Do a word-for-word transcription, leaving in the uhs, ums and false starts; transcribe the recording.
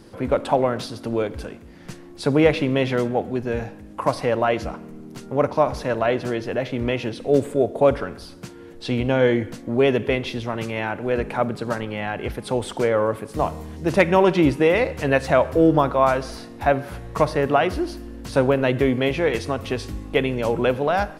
We've got tolerances to work to. So we actually measure what with a crosshair laser. And what a crosshair laser is, it actually measures all four quadrants. So you know where the bench is running out, where the cupboards are running out, if it's all square or if it's not. The technology is there, and that's how all my guys have crosshair lasers. So when they do measure, it's not just getting the old level out,